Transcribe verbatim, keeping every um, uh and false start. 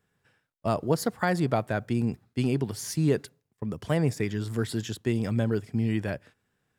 Uh, what surprised you about that being being able to see it from the planning stages versus just being a member of the community that